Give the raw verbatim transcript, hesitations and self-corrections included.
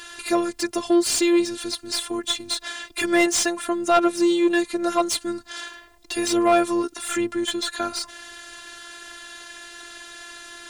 He collected the whole series of his misfortunes, commencing from that of the eunuch and the huntsman, to his arrival at the freebooter's castle.